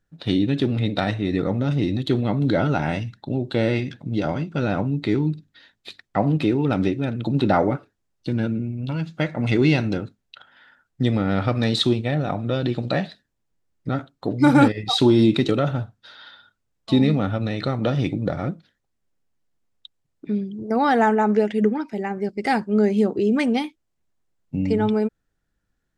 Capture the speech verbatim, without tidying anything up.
Thì nói chung hiện tại thì được ông đó thì nói chung ông gỡ lại cũng ok, ông giỏi, với là ông kiểu ông kiểu làm việc với anh cũng từ đầu á, cho nên nói phát ông hiểu ý anh được. Nhưng mà hôm nay xui cái là ông đó đi công tác, đó cũng hơi xui cái chỗ đó ha, chứ nếu mà hôm nay có ông đó thì cũng đỡ. Ừ, đúng rồi, làm làm việc thì đúng là phải làm việc với cả người hiểu ý mình ấy Ừ. thì nó mới